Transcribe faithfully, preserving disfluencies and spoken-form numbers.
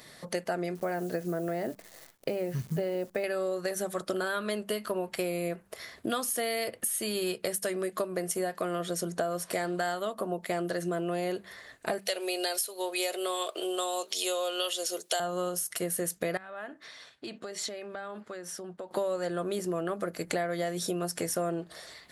voté también por Andrés Manuel. Este, uh-huh. Pero desafortunadamente como que no sé si estoy muy convencida con los resultados que han dado, como que Andrés Manuel al terminar su gobierno no dio los resultados que se esperaban, y pues Sheinbaum pues un poco de lo mismo, ¿no? Porque claro, ya dijimos que son